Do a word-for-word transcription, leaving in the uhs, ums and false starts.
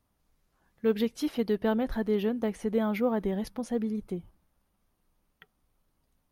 L'objectif est de permettre à des jeunes d'accéder un jour à des responsabilités.